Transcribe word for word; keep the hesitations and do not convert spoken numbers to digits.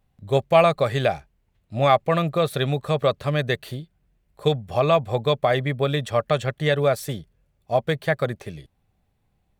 ଗୋପାଳ କହିଲା, ମୁଁ ଆପଣଙ୍କ ଶ୍ରୀମୁଖ ପ୍ରଥମେ ଦେଖି, ଖୁବ୍ ଭଲ ଭୋଗ ପାଇବି ବୋଲି ଝଟଝଟିଆରୁ ଆସି, ଅପେକ୍ଷା କରିଥିଲି ।